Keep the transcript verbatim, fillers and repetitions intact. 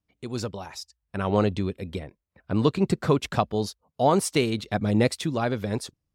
It was a blast, and I want to do it again. I'm looking to coach couples on stage at my next two live events,